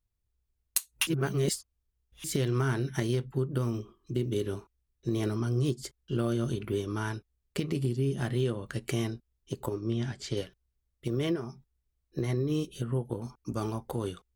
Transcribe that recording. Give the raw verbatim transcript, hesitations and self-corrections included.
I bangis cal man aye pud dong bebedo nino mangic loyo i dwe man ki digiri aryo keken i kom mia acel. Pi meno nen ni iruko bongo koyo.